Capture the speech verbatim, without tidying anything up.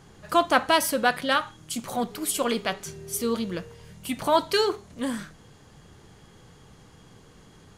Quand t'as pas ce bac-là, tu prends tout sur les pattes. C'est horrible. Tu prends tout.